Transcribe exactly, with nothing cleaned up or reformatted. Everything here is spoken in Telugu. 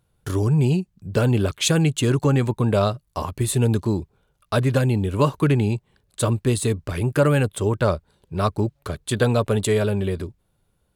డ్రోన్ని దాని లక్ష్యాన్ని చేరుకోనివ్వకుండా ఆపేసినందుకు, అది దాని నిర్వాహకుడిని చంపేసే భయంకరమైన చోట నాకు ఖచ్చితంగా పని చేయాలని లేదు.